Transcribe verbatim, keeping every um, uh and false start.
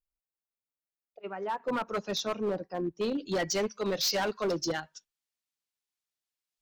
Treballà com a professor mercantil i agent comercial col·legiat.